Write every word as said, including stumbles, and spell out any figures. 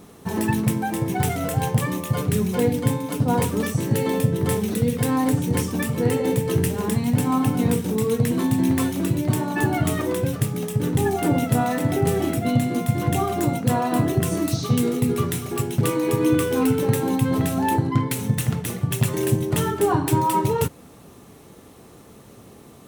Eu pergunto a você, onde vai se esconder da enorme euforia? Como vai proibir, quando o galo insistir em cantar? Água nova.